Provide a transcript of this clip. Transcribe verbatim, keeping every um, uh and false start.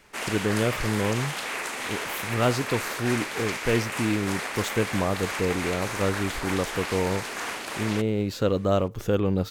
τριάντα εννιά χρονών, βγάζει το full, παίζει το stepmother τέλεια, βγάζει full αυτό το, είναι η σαραντάρα που θέλω να